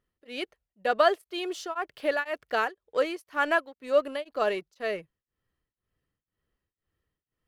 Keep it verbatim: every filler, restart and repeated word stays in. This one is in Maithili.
प्रीत डबल्स टीम शॉट खेलायत काल ओहि स्थानक उपयोग नहि करैत छै।